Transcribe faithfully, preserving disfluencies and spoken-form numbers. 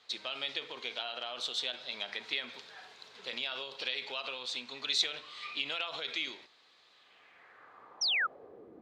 principalmente porque cada trabajador social en aquel tiempo tenía dos, tres y cuatro o cinco inscripciones y no era objetivo.